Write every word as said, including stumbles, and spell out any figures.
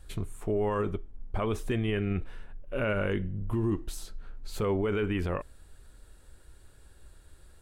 for the Palestinian uh, groups. So whether these are